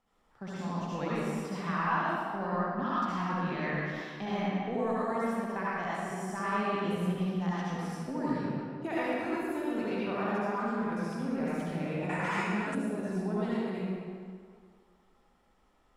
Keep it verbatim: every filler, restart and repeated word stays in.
personal choice to have or not to have a beard, and or, or is it the fact that society is making that choice for you? Yeah, it kind of sounded like, you know, I was talking about this story yesterday, and I noticed that this woman